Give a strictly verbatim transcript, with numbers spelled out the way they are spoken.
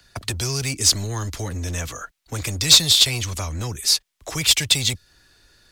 Adaptability is more important than ever. When conditions change without notice, quick strategic